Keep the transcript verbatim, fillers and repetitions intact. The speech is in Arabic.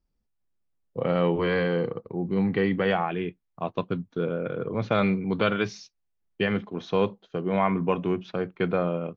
و- و- وبيقوم جاي بايع عليه اعتقد، آه، مثلا مدرس بيعمل كورسات فبيقوم عامل برضه ويب سايت كده